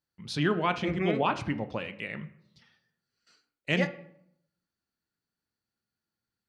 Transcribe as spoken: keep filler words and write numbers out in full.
So you're watching mm-hmm. people watch people play a game. And yeah.